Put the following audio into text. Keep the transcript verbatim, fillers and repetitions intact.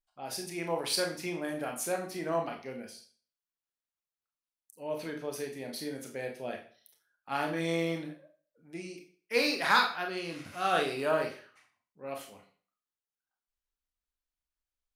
Uh, Cincy game over seventeen, landed on seventeen. Oh, my goodness. All three plus eighteen. I'm seeing it's a bad play. I mean, the eight, how, I mean, ay, ay, rough one.